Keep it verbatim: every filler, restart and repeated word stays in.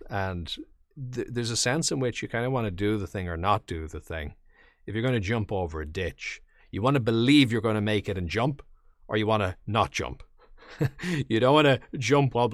And th- there's a sense in which you kind of want to do the thing or not do the thing. If you're going to jump over a ditch, you want to believe you're going to make it and jump, or you want to not jump. You don't want to jump while